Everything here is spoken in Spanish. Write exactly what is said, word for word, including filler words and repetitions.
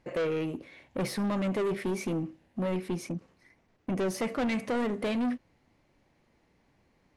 y es sumamente difícil, muy difícil. Entonces con esto del tenis,